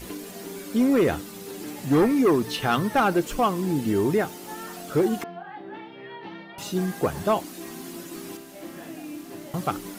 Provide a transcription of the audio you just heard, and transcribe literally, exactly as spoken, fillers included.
因为啊，拥有强大的创意流量和一个新管道方法